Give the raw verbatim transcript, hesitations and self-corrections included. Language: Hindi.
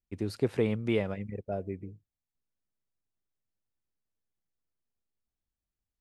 थी, उसके फ्रेम भी है भाई मेरे पास अभी भी।